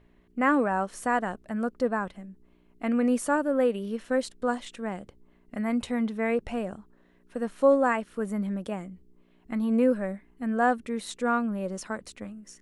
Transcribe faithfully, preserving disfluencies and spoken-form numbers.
Now Ralph sat up and looked about him, and when he saw the lady he first blushed red, and then turned very pale, for the full life was in him again, and he knew her, and love drew strongly at his heartstrings.